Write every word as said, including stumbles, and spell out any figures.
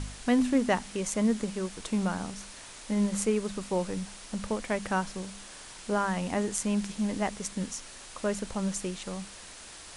When through that he ascended the hill for two miles, and then the sea was before him, and Portray Castle, lying, as it seemed to him at that distance, close upon the seashore.